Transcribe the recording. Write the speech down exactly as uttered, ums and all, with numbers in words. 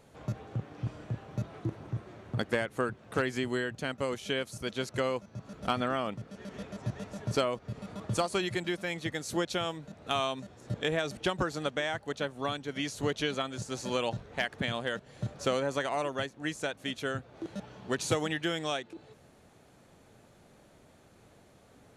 Like that for crazy, weird tempo shifts that just go on their own. So it's also, you can do things, you can switch them. Um, it has jumpers in the back, which I've run to these switches on this, this little hack panel here. So it has like an auto re reset feature, which so when you're doing like